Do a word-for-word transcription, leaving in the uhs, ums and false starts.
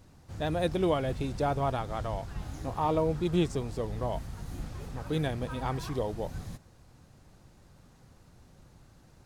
ဒါပေမဲ့အဲ့လိုကလည်းဖြေကြားသွားတာကတော့အားလုံးပြည့်ပြည့်စုံစုံတော့ပေးနိုင်မယ့်အင်အားမရှိတော့ဘူးပေါ့